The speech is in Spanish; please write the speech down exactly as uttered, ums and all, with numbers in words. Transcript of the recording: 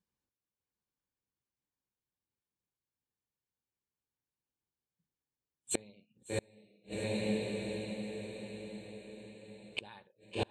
Sí, sí, eh, claro, claro.